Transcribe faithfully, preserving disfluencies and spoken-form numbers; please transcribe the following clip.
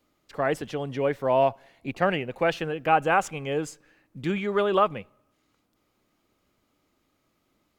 Christ that you'll enjoy for all eternity. And the question that God's asking is, do you really love me?